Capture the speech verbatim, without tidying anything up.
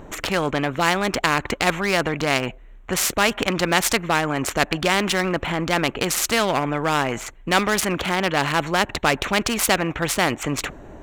killed in a violent act every other day. The spike in domestic violence that began during the pandemic is still on the rise. Numbers in Canada have leapt by twenty-seven percent since